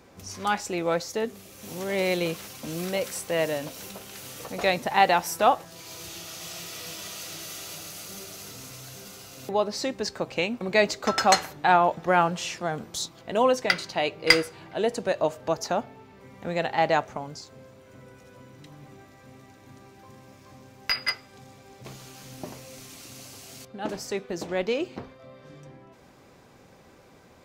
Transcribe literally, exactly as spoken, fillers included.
It's nicely roasted. Really mix that in. We're going to add our stock. While the soup is cooking, we're going to cook off our brown shrimps. And all it's going to take is a little bit of butter, and we're going to add our prawns. Now the soup is ready.